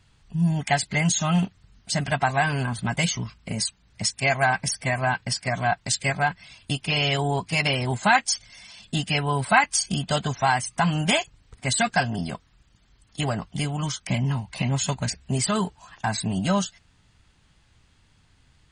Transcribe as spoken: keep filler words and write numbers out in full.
que els plens són, sempre parlen els mateixos, és esquerra, esquerra, esquerra, esquerra, i que, ho, que bé ho faig, i que ho faig, i tot ho fas tan bé que sóc el millor. I bueno, diu-los que no, que no sóc, ni sou els millors,